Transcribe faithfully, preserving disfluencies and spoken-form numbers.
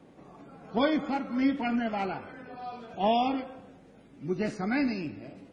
कोई फर्क नहीं पड़ने वाला। और मुझे समय नहीं है